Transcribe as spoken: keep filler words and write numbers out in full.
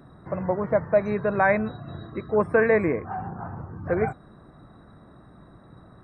पण बघू शकता की इथं लाईन ती कोसळलेली आहे सगळी.